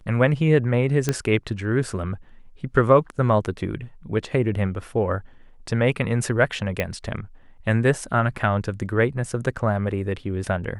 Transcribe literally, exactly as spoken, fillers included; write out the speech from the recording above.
And when he had made his escape to Jerusalem, he provoked the multitude, which hated him before, to make an insurrection against him, and this on account of the greatness of the calamity that he was under.